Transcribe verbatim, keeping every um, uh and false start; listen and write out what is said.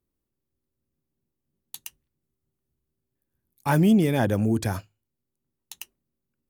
Aminu yana da mota.